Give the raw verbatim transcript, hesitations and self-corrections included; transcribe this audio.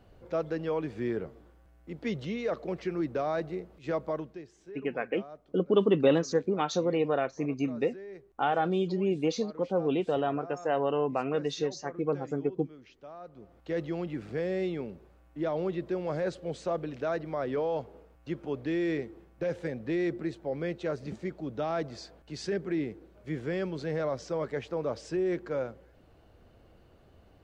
deputado Daniel Oliveira, e pedir a continuidade já para o terceiro mandato। তাহলে পুরোপুরি balance team, আশা করি এবার RCB জিতবে। আর আমি যদি দেশের কথা বলি তাহলে আমার কাছে আবারও বাংলাদেশের সাকিব আল হাসানকে খুব que é de onde venho e aonde tem uma responsabilidade maior de poder defender principalmente as dificuldades que sempre vivemos em relação à questão da seca,